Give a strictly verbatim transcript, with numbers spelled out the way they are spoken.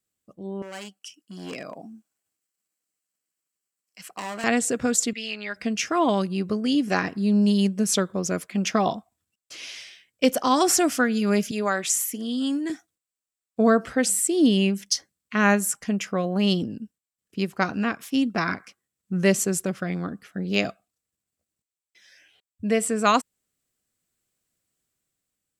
like you. If all that is supposed to be in your control, you believe that. You need the circles of control. It's also for you if you are seen or perceived as controlling. If you've gotten that feedback, this is the framework for you. This is also